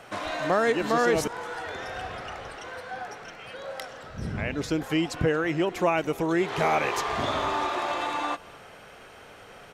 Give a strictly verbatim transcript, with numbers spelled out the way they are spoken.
Murray, Murray. Anderson feeds Perry. He'll try the three. Got it.